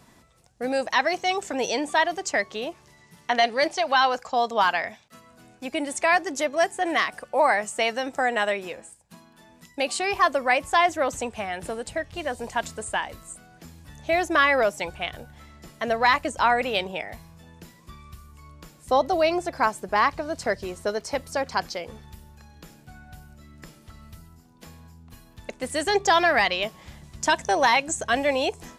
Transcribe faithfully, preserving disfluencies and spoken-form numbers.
Remove everything from the inside of the turkey and then rinse it well with cold water. You can discard the giblets and neck or save them for another use. Make sure you have the right size roasting pan so the turkey doesn't touch the sides. Here's my roasting pan, and the rack is already in here. Fold the wings across the back of the turkey so the tips are touching. If this isn't done already, tuck the legs underneath